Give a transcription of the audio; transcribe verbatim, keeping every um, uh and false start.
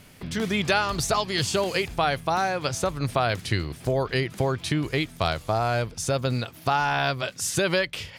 To the Dom Salvia Show, eight five five, seven five two, four eight four two, eight five five, seven five, Civic.